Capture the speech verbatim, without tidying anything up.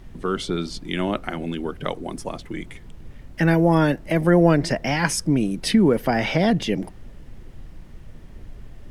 versus, you know what, I only worked out once last week. And I want everyone to ask me, too, if I had gym.